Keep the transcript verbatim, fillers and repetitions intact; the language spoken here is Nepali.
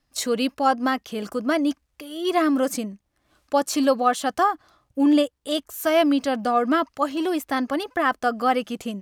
छोरी पद्मा खेलकुदमा निकै राम्रो छिन्। पछिल्लो वर्ष त उनले एक सय मिटर दौडमा पहिलो स्थान पनि प्राप्त गरेकी थिइन्।